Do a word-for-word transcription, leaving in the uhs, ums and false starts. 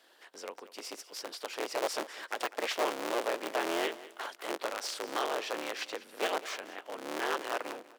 z roku tisíc osemsto šesťdesiatosem. A tak prišlo nové vydanie a tento raz sú malé ženy ešte vylepšené o nádhernú